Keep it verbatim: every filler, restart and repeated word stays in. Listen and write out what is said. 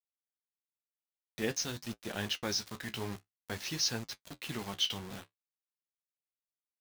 Derzeit liegt die Einspeisevergütung bei vier Cent pro Kilowattstunde.